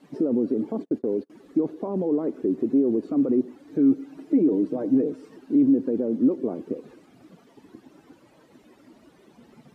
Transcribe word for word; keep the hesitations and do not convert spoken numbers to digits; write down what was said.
levels in hospitals, you're far more likely to deal with somebody who feels like this, even if they don't look like it.